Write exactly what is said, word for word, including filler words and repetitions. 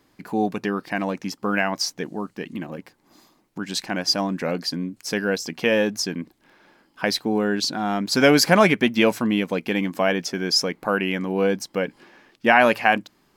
cool, but they were kind of like these burnouts that worked at, you know, like were just kind of selling drugs and cigarettes to kids and high schoolers. Um, so that was kind of like a big deal for me of like getting invited to this like party in the woods. But yeah, I like had